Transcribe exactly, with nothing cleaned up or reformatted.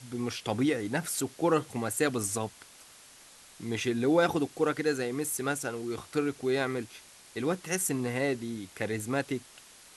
مش طبيعي، نفس الكرة الخماسية بالظبط. مش اللي هو ياخد الكرة كده زي ميسي مثلا ويخترق ويعمل. الواد تحس ان هادي كاريزماتيك،